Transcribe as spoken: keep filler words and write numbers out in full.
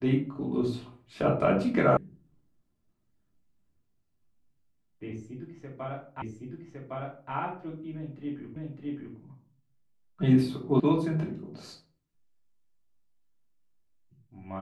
Veículos já tá de graça. Tecido que separa, tecido que separa átrio e ventrículo. Ventrículo. Isso, os dois ventrículos. Uma